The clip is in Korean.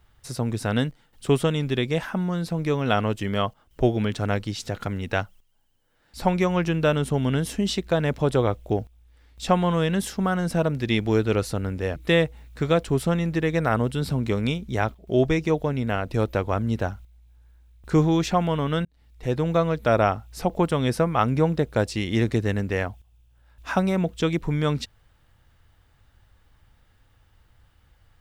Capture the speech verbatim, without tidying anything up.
선교사는 조선인들에게 한문 성경을 나눠주며 복음을 전하기 시작합니다. 성경을 준다는 소문은 순식간에 퍼져갔고 셔먼호에는 수많은 사람들이 모여들었었는데 그때 그가 조선인들에게 나눠준 성경이 약 오백여 권이나 되었다고 합니다. 그 후 셔먼호는 대동강을 따라 석호정에서 만경대까지 이르게 되는데요. 항해 목적이 분명치